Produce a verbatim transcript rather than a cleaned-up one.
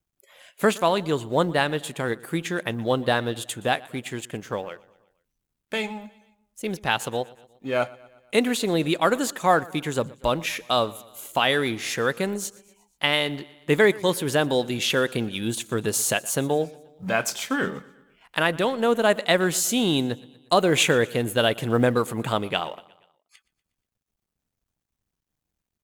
First Volley deals one damage to target creature and one damage to that creature's controller. Bing! Seems passable. Yeah. Interestingly, the art of this card features a bunch of fiery shurikens, and they very closely resemble the shuriken used for this set symbol. That's true. And I don't know that I've ever seen other shurikens that I can remember from Kamigawa.